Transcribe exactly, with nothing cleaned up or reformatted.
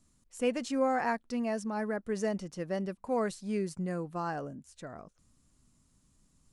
Say that you are acting as my representative and, of course, use no violence, Charles.